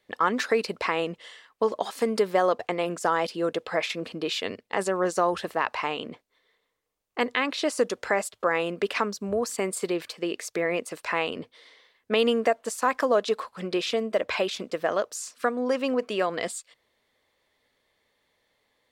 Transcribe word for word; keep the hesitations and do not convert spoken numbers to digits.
Untreated pain will often develop an anxiety or depression condition as a result of that pain. An anxious or depressed brain becomes more sensitive to the experience of pain, meaning that the psychological condition that a patient develops from living with the illness